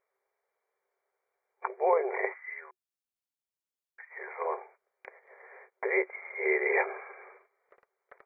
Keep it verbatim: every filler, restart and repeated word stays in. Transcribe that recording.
Убойная сила. Сезон. Третья серия.